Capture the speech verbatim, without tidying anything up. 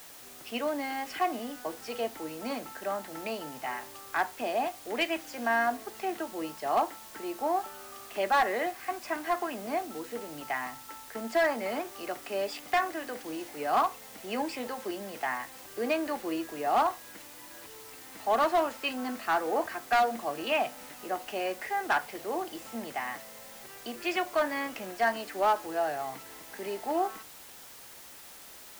뒤로는 산이 멋지게 보이는 그런 동네입니다. 앞에 오래됐지만 호텔도 보이죠. 그리고 개발을 한창 하고 있는 모습입니다. 근처에는 이렇게 식당들도 보이고요. 미용실도 보입니다. 은행도 보이고요. 걸어서 올 수 있는 바로 가까운 거리에 이렇게 큰 마트도 있습니다. 입지 조건은 굉장히 좋아 보여요. 그리고